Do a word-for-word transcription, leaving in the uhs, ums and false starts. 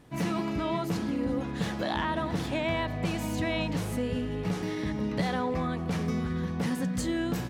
Too close to you, but I don't care if these strangers see that I want you, 'cause I do.